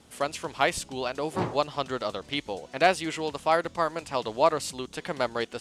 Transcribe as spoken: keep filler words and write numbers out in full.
friends from high school, and over one hundred other people. And as usual, the fire department held a water salute to commemorate the